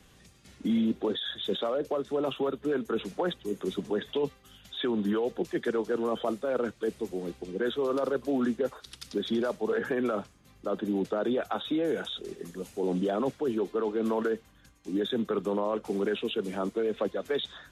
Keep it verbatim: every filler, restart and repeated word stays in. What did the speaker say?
y pues se sabe cuál fue la suerte del presupuesto. El presupuesto se hundió porque creo que era una falta de respeto con el Congreso de la República decir aprobar en la, la tributaria a ciegas. Eh, los colombianos pues yo creo que no le hubiesen perdonado al Congreso semejante desfachatez.